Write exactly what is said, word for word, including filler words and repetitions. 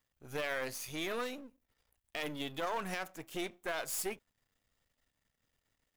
there is healing, and you don't have to keep that secret.